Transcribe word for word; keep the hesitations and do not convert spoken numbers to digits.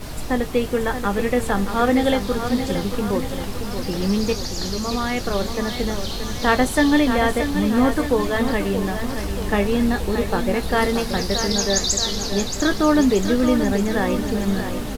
സ്ഥലത്തേക്കുള്ള അവരുടെ സംഭാവനകളെ കുറിച്ചും ചിന്തിക്കുമ്പോൾ ടീമിന്റെ സുഗമമായ പ്രവർത്തനത്തിന് തടസ്സങ്ങളില്ലാതെ മുന്നോട്ടു പോകാൻ കഴിയുന്ന കഴിയുന്ന ഒരു പകരക്കാരനെ കണ്ടെത്തുന്നത് എത്രത്തോളം വെല്ലുവിളി നിറഞ്ഞതായിരിക്കുമെന്ന്